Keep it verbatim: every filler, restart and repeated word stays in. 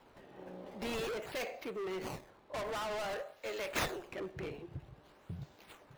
the effectiveness of our election campaign.